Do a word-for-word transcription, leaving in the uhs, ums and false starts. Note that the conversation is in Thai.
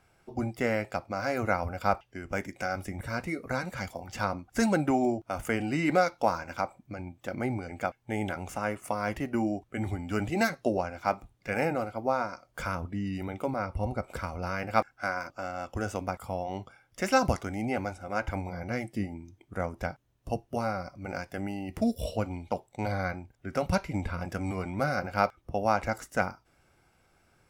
กุญแจกลับมาให้เรานะครับหรือไปติดตามสินค้าที่ร้านขายของชำซึ่งมันดูเฟรนลี่มากกว่านะครับมันจะไม่เหมือนกับในหนังไซไฟที่ดูเป็นหุ่นยนต์ที่น่ากลัวนะครับแต่แน่นอนนะครับว่าข่าวดีมันก็มาพร้อมกับข่าวร้ายนะครับหากคุณสมบัติของ Tesla Bot ตัวนี้เนี่ยมันสามารถทำงานได้จริงเราจะพบว่ามันอาจจะมีผู้คนตกงานหรือต้องพัดถิ่นฐานจำนวนมากนะครับเพราะว่าทักษะ